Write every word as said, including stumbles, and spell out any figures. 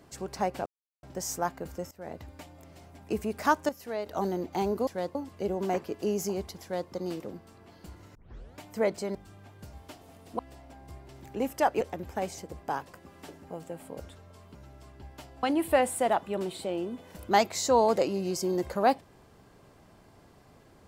which will take up the slack of the thread. If you cut the thread on an angle thread, it'll make it easier to thread the needle. Thread your lift up and place to the back of the foot. When you first set up your machine, make sure that you're using the correct